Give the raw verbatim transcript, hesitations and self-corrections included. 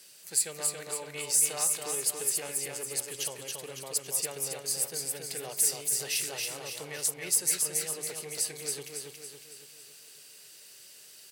profesjonalnego miejsca, które jest specjalnie zabezpieczone, które ma specjalny system wentylacji, zasilania, natomiast miejsce schronienia to takie miejsce, które jest